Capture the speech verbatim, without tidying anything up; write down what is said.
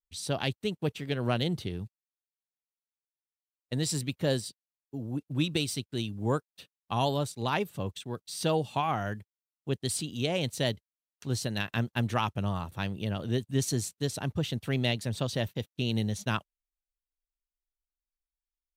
So I think what you're going to run into, and this is because we, we basically worked, all us live folks worked so hard with the C E A and said, listen, I'm I'm dropping off. I'm, you know, th- this is this, I'm pushing three megs. I'm supposed to have fifteen and it's not.